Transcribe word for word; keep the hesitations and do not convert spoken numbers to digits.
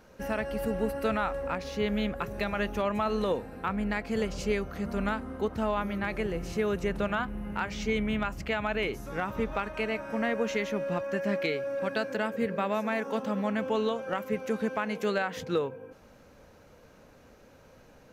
এছাড়া কিছু বুঝতো না। আর সে মিম আজকে আমারে চর মারলো। আমি না খেলে সেও খেত না, কোথাও আমি না গেলে সেও যেত না। আর সেই মিম আজকে আমারে রাফি পার্কের এক কোনায় বসে এসব ভাবতে থাকে। হঠাৎ রাফির বাবা মায়ের কথা মনে পড়লো। রাফির চোখে পানি চলে আসলো।